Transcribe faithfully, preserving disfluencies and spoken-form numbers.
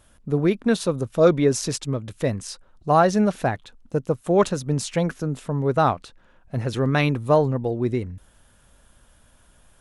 The weakness of the phobia's system of defense lies in the fact that the fort has been strengthened from without and has remained vulnerable within.